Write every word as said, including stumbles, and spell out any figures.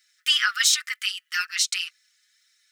ಅತಿ ಅವಶ್ಯಕತೆ ಇದ್ದಾಗಷ್ಟೇ.